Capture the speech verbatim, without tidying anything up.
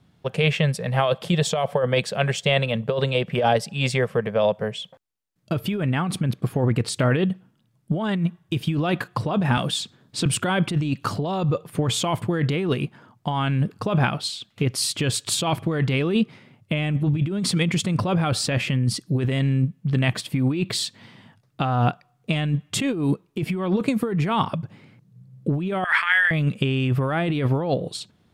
applications, and how Akita Software makes understanding and building A P Is easier for developers. A few announcements before we get started. One, if you like Clubhouse, subscribe to the Club for Software Daily on Clubhouse. It's just Software Daily, and we'll be doing some interesting Clubhouse sessions within the next few weeks. Uh, and two, if you are looking for a job, we are hiring a variety of roles.